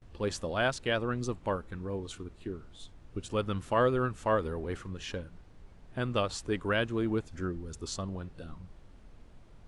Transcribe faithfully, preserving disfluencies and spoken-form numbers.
placed the last gatherings of bark and rose for the cures, which led them farther and farther away from the shed, and thus they gradually withdrew as the sun went down.